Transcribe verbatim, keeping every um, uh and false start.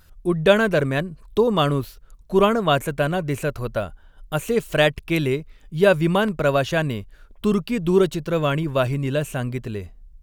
उड्डाणादरम्यान तो माणूस कुराण वाचताना दिसत होता, असे फ्रॅट केले या विमान प्रवाशाने तुर्की दूरचित्रवाणी वाहिनीला सांगितले.